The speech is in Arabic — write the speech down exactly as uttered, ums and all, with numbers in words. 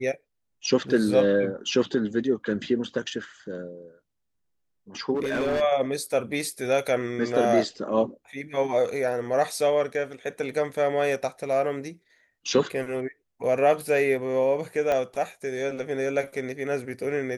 شفت شفت الفيديو، كان فيه مستكشف مشهور اللي هو مستر بيست ده، كان مستر بيست اه في يعني ما راح صور كده في الحته اللي كان فيها ميه تحت الهرم دي. شفت كانوا وراك زي بوابه كده او تحت، يقول لك يقول لك ان في ناس بتقول ان